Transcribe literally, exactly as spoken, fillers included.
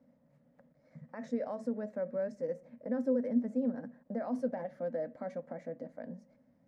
Actually, also with fibrosis and also with emphysema, they're also bad for the partial pressure difference.